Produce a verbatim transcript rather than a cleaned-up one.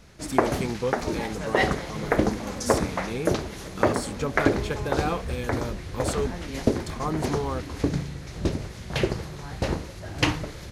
Stephen King book and the Brian De Palma film of the same name. Uh, so jump back and check that out, and uh, also tons more